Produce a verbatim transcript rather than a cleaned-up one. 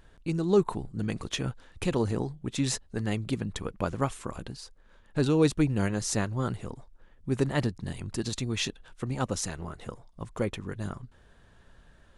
In the local nomenclature, Kettle Hill, which is the name given to it by the Rough Riders, has always been known as San Juan Hill, with an added name to distinguish it from the other San Juan Hill of greater renown.